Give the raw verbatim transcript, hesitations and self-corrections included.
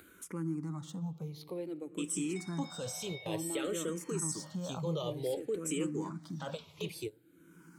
někde vašemu pejskovi nebo kočičce, 以及不可信的详神会所提供的模糊结果而被批评。